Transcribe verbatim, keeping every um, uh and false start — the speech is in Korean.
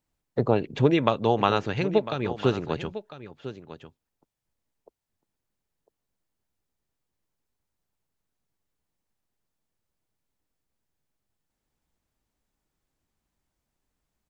그러니까 돈이 마- 너무 그러니까 많아서 돈이 마- 행복감이 너무 없어진 많아서 거죠. 행복감이 없어진 거죠.